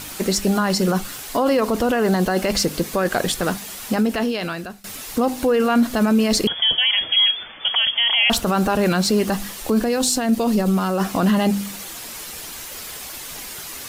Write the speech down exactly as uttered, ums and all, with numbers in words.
Tietysti naisilla oli joko todellinen tai keksitty poikaystävä. Ja mitä hienointa, loppuillan tämä mies vastavan tarinan siitä, kuinka jossain Pohjanmaalla on hänen